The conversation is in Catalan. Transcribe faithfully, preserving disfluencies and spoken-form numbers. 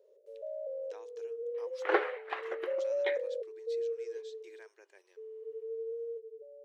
D'altra, Àustria, recolzada per les Províncies Unides i Gran Bretanya.